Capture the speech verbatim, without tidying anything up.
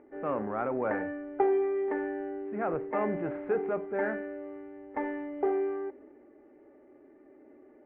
thumb right away. See how the thumb just sits up there?